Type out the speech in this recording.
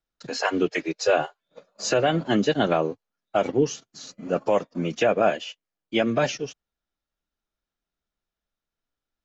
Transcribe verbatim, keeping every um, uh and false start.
que s'han d'utilitzar seran en general arbusts de port mitjà-baix i amb baixos